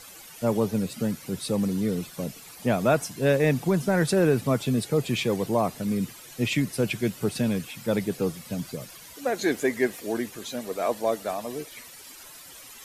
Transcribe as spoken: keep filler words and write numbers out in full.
that wasn't a strength for so many years. But yeah, that's uh, and Quinn Snyder said as much in his coach's show with Locke. I mean, they shoot such a good percentage. You got to get those attempts up. Imagine if they get forty percent without Bogdanovich.